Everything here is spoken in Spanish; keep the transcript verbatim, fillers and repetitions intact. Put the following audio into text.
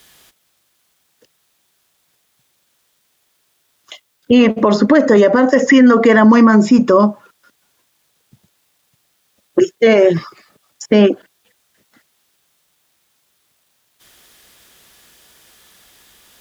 Y por supuesto, y aparte siendo que era muy mansito, ¿viste? Sí.